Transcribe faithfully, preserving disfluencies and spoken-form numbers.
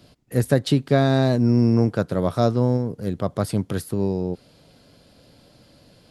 Esta chica nunca ha trabajado, el papá siempre estuvo